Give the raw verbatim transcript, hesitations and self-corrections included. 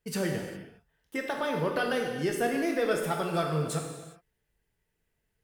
छैन। के तपाईँ होटललाई यसरी नै व्यवस्थापन गर्नुहुन्छ?